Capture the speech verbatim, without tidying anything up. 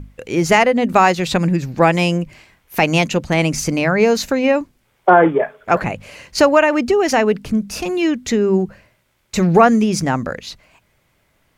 Is that an advisor, someone who's running financial planning scenarios for you? Uh, yes. Okay. So what I would do is I would continue to to run these numbers.